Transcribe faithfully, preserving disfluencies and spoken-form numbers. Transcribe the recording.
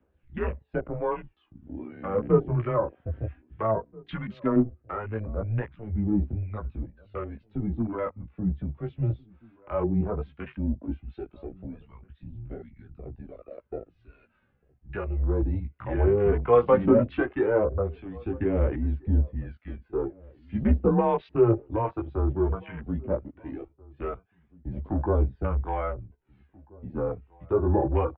Yeah, second one. Uh, first one was out about two weeks ago, and then the next one will be released in another two weeks. So it's two weeks all out through till Christmas. Uh, we have a special Christmas episode for you as well, which is very good. I do like that. That's uh, done and ready. Can't yeah, wait. Guys, make sure you check it out. Make sure you check it out. He is good. He is good. So if you missed the last uh, last episode as well, make sure you recap with Peter. He's a, he's a cool guy. He's a sound guy. And he's uh, he does a lot of work